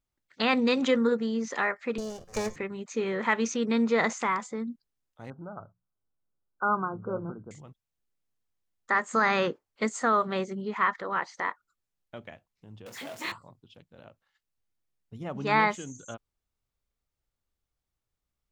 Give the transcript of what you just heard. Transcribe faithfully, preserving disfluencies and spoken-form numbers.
And ninja movies are pretty good for me too. Have you seen Ninja Assassin? I have not. Oh my Is that a pretty good goodness. one? That's like, it's so amazing. You have to watch that. Okay, Ninja Assassin. I'll have to check that out. But yeah, when you mentioned uh, Yes.